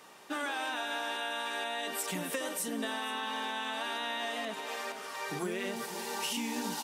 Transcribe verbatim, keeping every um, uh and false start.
Rides can fill tonight with you.